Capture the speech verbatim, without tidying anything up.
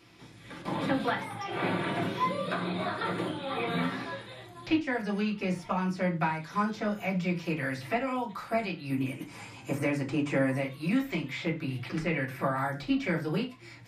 So blessed. Teacher of the Week is sponsored by Concho Educators Federal Credit Union. If there's a teacher that you think should be considered for our Teacher of the Week,